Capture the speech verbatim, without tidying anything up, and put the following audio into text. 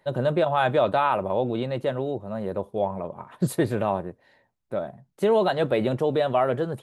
那可能变化也比较大了吧？我估计那建筑物可能也都荒了吧？谁知道去？对，其实我感觉北京周边玩的真的挺。